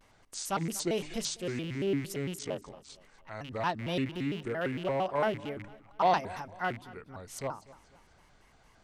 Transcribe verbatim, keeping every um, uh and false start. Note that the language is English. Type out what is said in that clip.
Some say history moves in circles, and that may be very well argued. I have argued it myself.